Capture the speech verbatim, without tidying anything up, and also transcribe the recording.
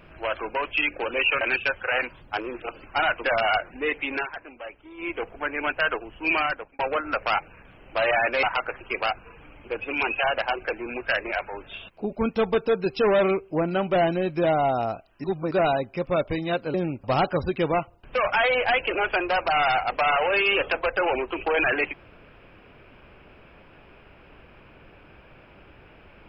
wato Bauchi Coalition Financial Crime and Injustice ana da laifi na haɗin baki da kuma neman tada husuma da kuma wallafa bayanai haka suke ba da manta da hankalin mutane a Bauchi. Ku kun tabbatar da cewar wannan bayanai da ga kafafen yaɗa ba haka suke ba? To ai aikin ɗan sanda ba ba wai ya tabbatar wa mutum ko yana laifi